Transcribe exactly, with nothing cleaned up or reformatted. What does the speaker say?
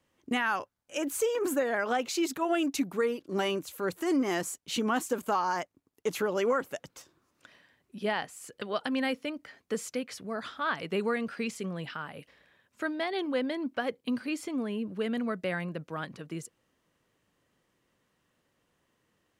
Now, it seems there like she's going to great lengths for thinness. She must have thought it's really worth it. Yes. Well, I mean, I think the stakes were high. They were increasingly high for men and women, but increasingly women were bearing the brunt of these